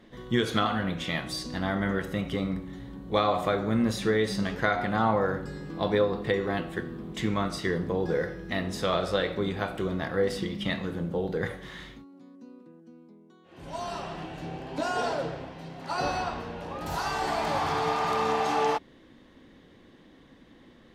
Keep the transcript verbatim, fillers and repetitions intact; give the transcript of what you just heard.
U S mountain running champs. And I remember thinking, wow, if I win this race and I crack an hour, I'll be able to pay rent for two months here in Boulder. And so I was like, well, you have to win that race or you can't live in Boulder.